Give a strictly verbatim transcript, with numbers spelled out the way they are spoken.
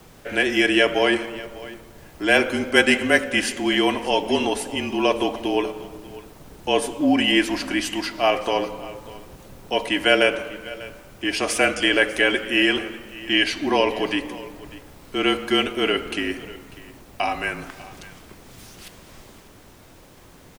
Ne érje baj, lelkünk pedig megtisztuljon a gonosz indulatoktól az Úr Jézus Krisztus által, aki veled és a Szentlélekkel él és uralkodik örökkön örökké. Ámen.